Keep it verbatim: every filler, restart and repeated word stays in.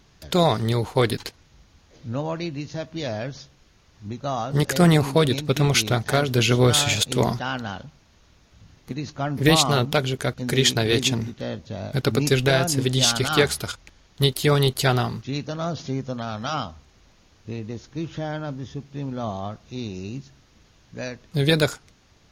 Никто не уходит. Никто не уходит, потому что каждое живое существо вечно, так же, как Кришна вечен. Это подтверждается в ведических текстах. Нитьо нитьянам. В Ведах